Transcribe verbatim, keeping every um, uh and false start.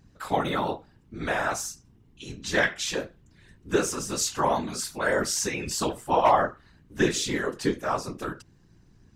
corneal mass ejection. This is the strongest flare seen so far this year of two thousand thirteen.